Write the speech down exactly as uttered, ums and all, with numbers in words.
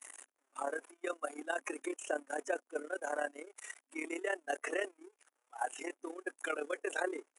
भारतीय महिला क्रिकेट संघाच्या कर्णधाराने केलेल्या नखऱ्यांनी माझे तोंड कडवट झाले.